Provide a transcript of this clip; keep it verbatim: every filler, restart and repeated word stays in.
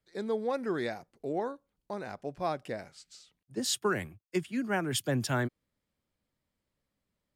in the Wondery app or on Apple Podcasts. This spring, if you'd rather spend time